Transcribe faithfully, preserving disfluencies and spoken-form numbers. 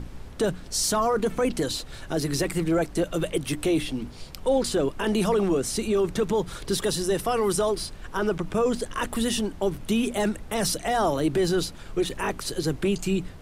Doctor Sara de Freitas as Executive Director of Education. Also, Andy Hollingworth, C E O of Tuple, discusses their final results and the proposed acquisition of D M S L, a business which acts as a B T